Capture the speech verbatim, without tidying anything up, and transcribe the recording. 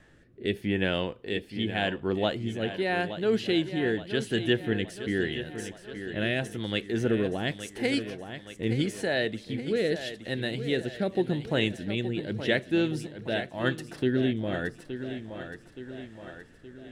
if, you know, if he had, rela- he's like, yeah, no shade here, just a different experience. And I asked him, I'm like, is it a relaxed take? And he said he wished, and that he has a couple complaints, mainly objectives that aren't clearly marked.